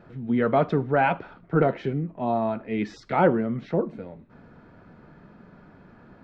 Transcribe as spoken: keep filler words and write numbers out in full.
we are about to wrap production on a Skyrim short film.